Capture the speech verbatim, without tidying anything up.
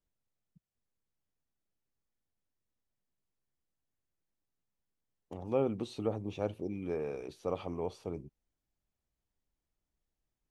والله بص، الواحد مش عارف ايه ال- الصراحة اللي وصل.